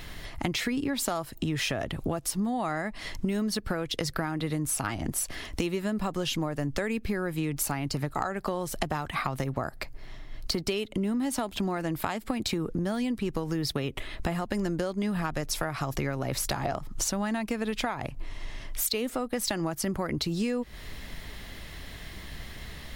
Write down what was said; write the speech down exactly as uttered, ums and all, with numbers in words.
And treat yourself, you should. What's more, Noom's approach is grounded in science. They've even published more than thirty peer-reviewed scientific articles about how they work. To date, Noom has helped more than five point two million people lose weight by helping them build new habits for a healthier lifestyle. So why not give it a try? Stay focused on what's important to you